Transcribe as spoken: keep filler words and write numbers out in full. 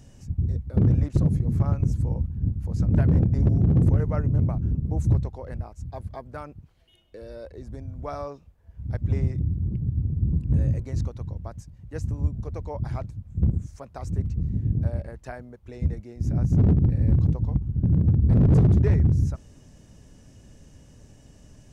on the lips of your fans for for some time, and they will forever remember both Kotoko and Hearts. I've I've done. Uh, it's been well. I play uh, against Kotoko, but just to Kotoko, I had fantastic uh, time playing against us, uh, Kotoko. And today. Some